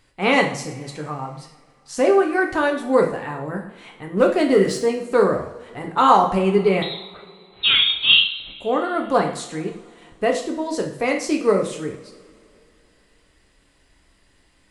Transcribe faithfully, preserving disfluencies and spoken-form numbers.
And, said Mister Hobbs, say what your time's worth an hour, and look into this thing thorough, and I'll pay the damage. Corner of Blank Street, vegetables and fancy groceries.